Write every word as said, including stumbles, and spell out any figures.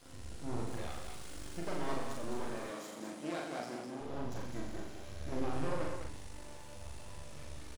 kulkea. Mitä mä arvostan urheilija, jos ne tietää, että on se kyky. Niin mä